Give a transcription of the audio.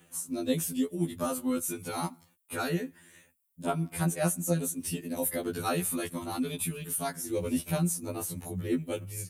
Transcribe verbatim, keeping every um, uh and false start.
Und dann denkst du dir, oh, die Buzzwords sind da, geil. Dann kann es erstens sein, dass in, in Aufgabe drei vielleicht noch eine andere Theorie gefragt ist, die du aber nicht kannst. Und dann hast du ein Problem, weil du diese